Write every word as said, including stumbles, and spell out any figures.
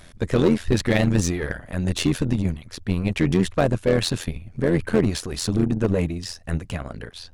The Caliph, his Grand Vizier, and the chief of the eunuchs, being introduced by the fair Safie, very courteously saluted the ladies and the calendars.